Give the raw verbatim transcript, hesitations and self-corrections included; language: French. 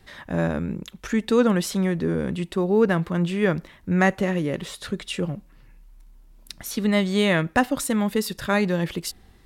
Euh, plutôt dans le signe de, du taureau d'un point de vue matériel, structurant. Si vous n'aviez pas forcément fait ce travail de réflexion,